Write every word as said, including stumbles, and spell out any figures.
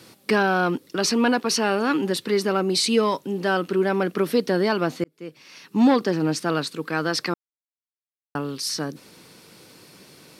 que la setmana passada, després de l'emissió del programa El Profeta de Albacete, moltes han estat les trucades que els